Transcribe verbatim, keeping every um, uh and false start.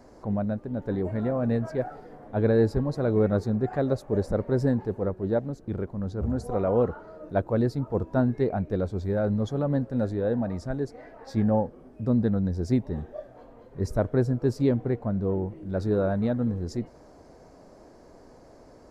Comandante Natalia Eugenia Valencia, agradecemos a la Gobernación de Caldas por estar presente, por apoyarnos y reconocer nuestra labor, la cual es importante ante la sociedad, no solamente en la ciudad de Manizales, sino donde nos necesiten. Estar presente siempre cuando la ciudadanía nos necesite.